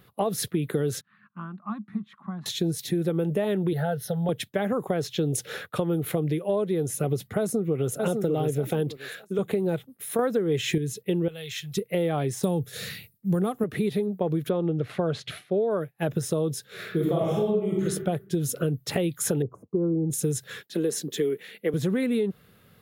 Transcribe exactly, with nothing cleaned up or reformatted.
of speakers, and I pitched questions to them, and then we had some much better questions coming from the audience that was present with us present at the live event, looking at further issues in relation to A I. So we're not repeating what we've done in the first four episodes. We've got whole new perspectives and takes and experiences to listen to. It was a really